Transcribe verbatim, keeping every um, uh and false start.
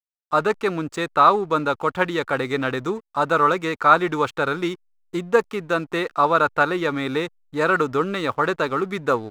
ಅದಕ್ಕೆ ಮುಂಚೆ ತಾವು ಬಂದ ಕೊಠಡಿಯ ಕಡೆಗೆ ನಡೆದು ಅದರೊಳಗೆ ಕಾಲಿಡುವಷ್ಟರಲ್ಲಿ ಇದ್ದಕ್ಕಿದ್ದಂತೆ ಅವರ ತಲೆಯ ಮೇಲೆ ಎರಡು ದೊಣ್ಣೆಯ ಹೊಡೆತಗಳು ಬಿದ್ದವು.